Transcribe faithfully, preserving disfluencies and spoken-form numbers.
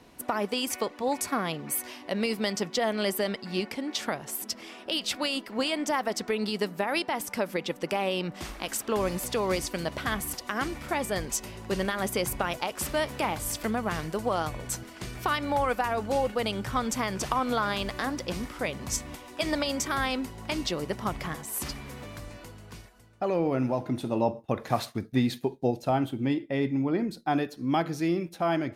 by these football times, a movement of journalism you can trust. Each week, we endeavour to bring you the very best coverage of the game, exploring stories from the past and present, with analysis by expert guests from around the world. Find more of our award-winning content online and in print. In the meantime, enjoy the podcast. Hello and welcome to the Lob podcast with These Football Times with me, Aidan Williams, and it's magazine time again.